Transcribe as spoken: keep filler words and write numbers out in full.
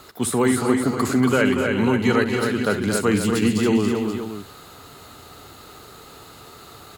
вкусовых кубков и медалей. Многие родители так для своих детей делают.